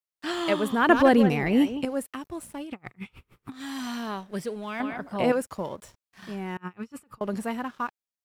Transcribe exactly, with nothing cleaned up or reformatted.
It was not, not a Bloody, a Bloody Mary. Mary. It was apple cider. Oh, was it warm, warm or cold? It was cold. Yeah, it was just a cold one because I had a hot